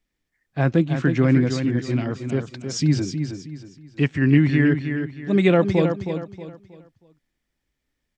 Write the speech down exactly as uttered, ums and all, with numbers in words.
And thank you for joining us here in our fifth season. If you're new here, let me get our plug.